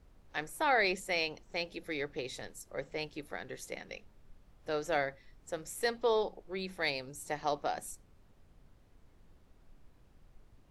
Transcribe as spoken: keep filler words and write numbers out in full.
I'm sorry saying thank you for your patience or thank you for understanding. Those are some simple reframes to help us.